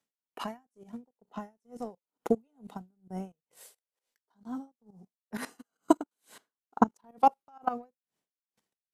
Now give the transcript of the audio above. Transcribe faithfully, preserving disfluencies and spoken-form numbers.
봐야지, 한국 거 봐야지 해서 보기는 봤는데 단 하나도 아, 잘 봤다라고 했